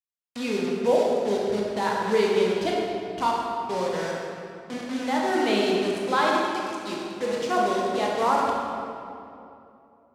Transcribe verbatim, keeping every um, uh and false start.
You both will put that rig in tip-top order. Never made the slightest excuse for the trouble he had brought